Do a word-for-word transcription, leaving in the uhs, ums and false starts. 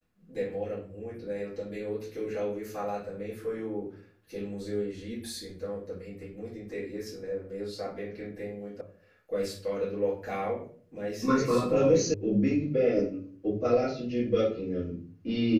demora muito, né? Eu também, outro que eu já ouvi falar também foi o aquele museu egípcio, então também tem muito interesse, né? Mesmo sabendo que não tem muito com a história do local, mas sim a Mas falar para você, história. o Big Ben, o Palácio de Buckingham e